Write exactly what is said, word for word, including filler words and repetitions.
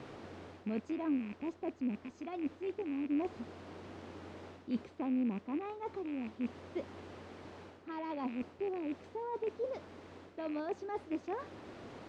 もちろん私たちの頭についてまいります。戦にまかない係は必須。腹が減っては戦はできぬと申しますでしょ。